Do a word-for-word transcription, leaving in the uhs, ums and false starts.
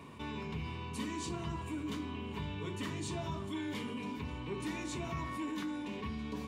Deja vu, deja vu, deja vu.